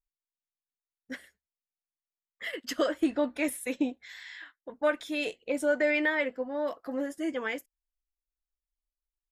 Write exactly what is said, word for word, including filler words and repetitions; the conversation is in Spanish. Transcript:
Yo digo que sí, porque eso deben haber como, ¿cómo se llama esto?